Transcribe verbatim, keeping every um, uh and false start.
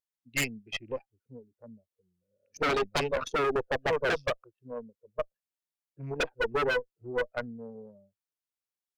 دين بشي لحظة شنو اللي تم في شنو اللي تم شنو اللي طبق شنو اللي طبق الملاحظة الأولى هو أنه